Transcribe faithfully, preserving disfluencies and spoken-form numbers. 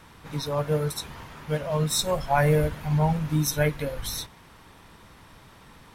Disorders were also higher among these writers.